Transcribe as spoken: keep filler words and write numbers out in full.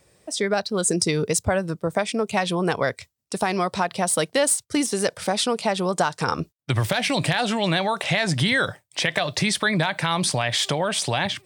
The podcast you're about to listen to is part of the Professional Casual Network. To find more podcasts like this, please visit professional casual dot com. The Professional Casual Network has gear. Check out teespring dot com slash store slash